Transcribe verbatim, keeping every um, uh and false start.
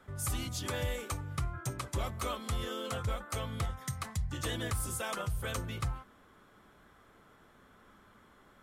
Situate, go come here, go come here. D J Nexus, I'm a friend, be.